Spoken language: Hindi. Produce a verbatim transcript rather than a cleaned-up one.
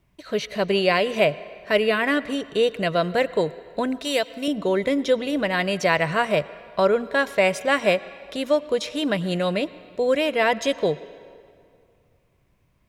खुशखबरी आई है, हरियाणा भी एक नवंबर को उनकी अपनी गोल्डन जुबली मनाने जा रहा है और उनका फैसला है कि वो कुछ ही महीनों में पूरे राज्य को